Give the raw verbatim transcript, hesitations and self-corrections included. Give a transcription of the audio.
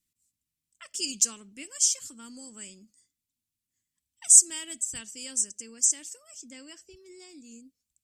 Ad k-yeǧǧ Rebbi a ccix d amuḍin. Asmi ara d-terr tyaziḍt i wasertu, ad k-d-awiɣ timellalin.